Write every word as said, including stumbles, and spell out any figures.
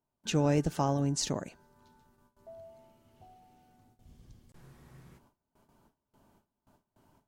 Enjoy the following story.